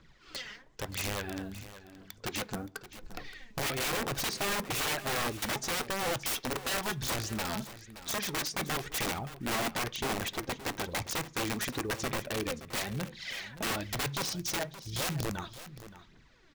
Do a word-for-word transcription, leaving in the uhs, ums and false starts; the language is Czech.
Takže, takže tak. No, já mám představu, že dvacátého čtvrtého března, což vlastně bylo včera, byla táčí na čtvrtek dvacet, takže už je to dvacet let a jeden den, dva tisíce jedna.